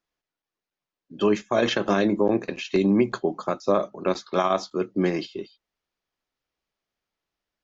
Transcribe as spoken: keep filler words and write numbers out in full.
Durch falsche Reinigung entstehen Mikrokratzer und das Glas wird milchig.